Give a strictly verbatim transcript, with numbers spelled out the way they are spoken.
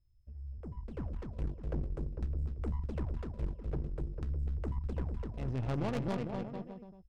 And the harmonic